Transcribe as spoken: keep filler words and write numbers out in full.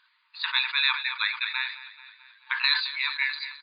इससे पहले पहले आपने अप्लाई करना है, एड्रेस ये अपडेट